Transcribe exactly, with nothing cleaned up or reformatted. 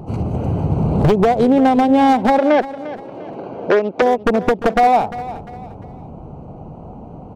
Juga ini namanya hairnet untuk penutup kepala.